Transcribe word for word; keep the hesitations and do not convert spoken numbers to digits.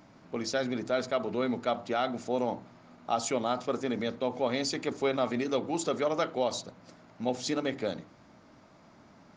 Policiais militares, Cabo Doimo, Cabo Tiago, foram acionados para atendimento da ocorrência, que foi na Avenida Augusta Viola da Costa, uma oficina mecânica.